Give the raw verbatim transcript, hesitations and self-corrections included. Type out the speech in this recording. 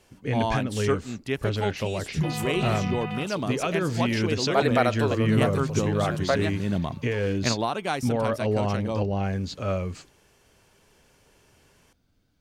independently of presidential elections. Um, the other view, the second major view of bureaucracy is and a lot of guys more along the lines of